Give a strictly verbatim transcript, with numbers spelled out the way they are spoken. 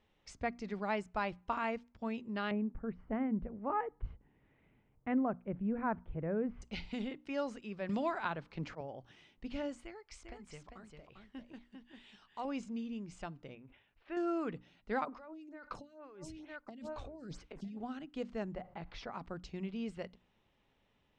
expected to rise by five point nine percent. What? And look, if you have kiddos, it feels even more out of control because they're expensive, they're expensive aren't they? Aren't they? Always needing something. Food. They're outgrowing their clothes. Outgrowing their clothes. And of course, if you want to give them the extra opportunities that